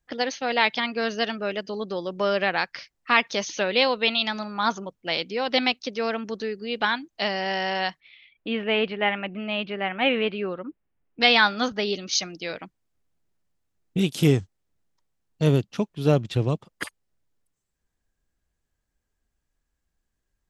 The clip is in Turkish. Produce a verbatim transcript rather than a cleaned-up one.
Şarkıları söylerken gözlerim böyle dolu dolu bağırarak herkes söylüyor. O beni inanılmaz mutlu ediyor. Demek ki diyorum bu duyguyu ben eee, izleyicilerime, dinleyicilerime veriyorum. Ve yalnız değilmişim diyorum. Peki, evet çok güzel bir cevap.